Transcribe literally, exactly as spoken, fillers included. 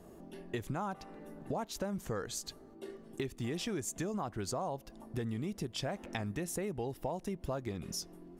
If not, watch them first. If the issue is still not resolved, then you need to check and disable faulty plugins.